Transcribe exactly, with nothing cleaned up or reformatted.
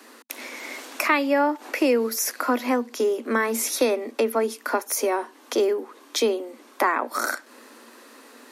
Caio Piws Corhelgi Maes Llyn ei foicotio gyw Jin Dawch.